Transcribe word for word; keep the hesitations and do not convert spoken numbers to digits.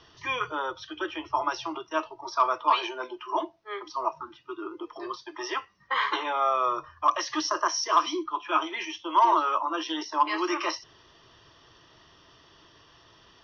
Est-ce que, euh, parce que toi tu as une formation de théâtre au Conservatoire oui. régional de Toulon, mmh. comme ça on leur fait un petit peu de, de promo, mmh. ça fait plaisir. Et euh, alors est-ce que ça t'a servi quand tu es arrivé justement euh, en Algérie? C'est au niveau des castings.